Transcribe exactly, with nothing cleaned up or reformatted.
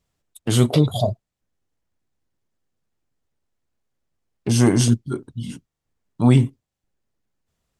Je comprends. Je, je peux, je- oui.